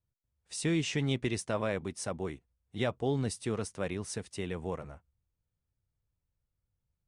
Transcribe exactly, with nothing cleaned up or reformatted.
Все еще не переставая быть собой, я полностью растворился в теле ворона.